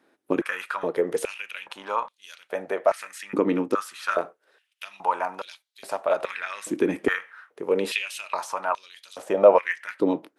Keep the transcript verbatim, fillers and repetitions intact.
Porque ahí es como que empezás re tranquilo y de repente pasan cinco minutos y ya están volando las piezas para todos lados y tenés que, tipo, ni llegas a razonar lo que estás haciendo porque estás como